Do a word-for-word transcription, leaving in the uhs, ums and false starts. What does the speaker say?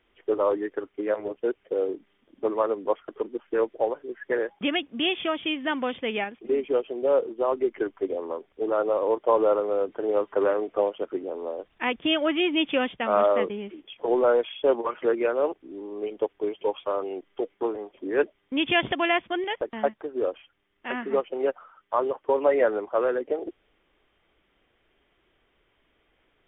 chekadorga kirib kelgan bo'lsa, bilmadim, boshqa turda sevib qolmaymiz kerak. Demak, besh yoshingizdan boshlagansiz. besh yoshimda zalga kirib kelganman. Ularni o'rtoqlarini, trenировkalarini tomosha qilganman. A, keyin o'zingiz necha yoshdan boshladingiz? Shug'ullanishga boshlaganim ming to'qqiz yuz to'qson to'qqizinchi yil. Necha yoshda bo'lasiz bunda? sakkiz yosh. sakkiz yoshimga aniq to'lmagandim, hali lekin